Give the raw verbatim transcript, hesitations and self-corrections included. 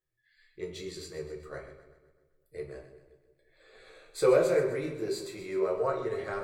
In Jesus' name we pray. Amen. So as I read this to you, I want you to have